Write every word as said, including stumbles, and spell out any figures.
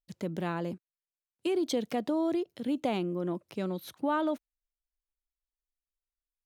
vertebrale. I ricercatori ritengono che uno squalo